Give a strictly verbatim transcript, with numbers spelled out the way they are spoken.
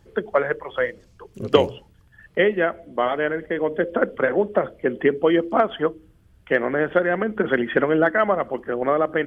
cuál es el procedimiento. Okay. Dos, ella va a tener que contestar preguntas que en tiempo y espacio que no necesariamente se le hicieron en la Cámara, porque una de las